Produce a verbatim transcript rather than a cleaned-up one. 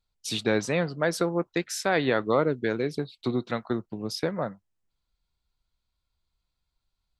esses desenhos, mas eu vou ter que sair agora, beleza? Tudo tranquilo com você, mano?